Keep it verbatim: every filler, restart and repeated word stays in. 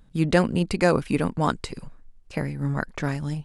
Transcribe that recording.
You don't need to go if you don't want to, Carrie remarked dryly.